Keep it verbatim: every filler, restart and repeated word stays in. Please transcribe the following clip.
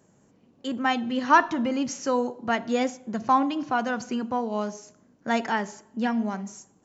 It might be hard to believe so, but yes, the founding father of Singapore was, like us, young once.